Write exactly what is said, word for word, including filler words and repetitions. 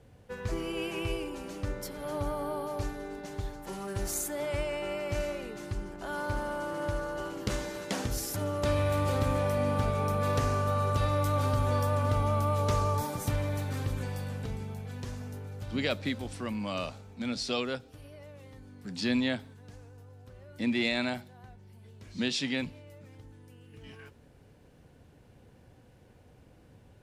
Be told for the saving of our souls. We got people from uh, Minnesota, Virginia, Indiana, Michigan.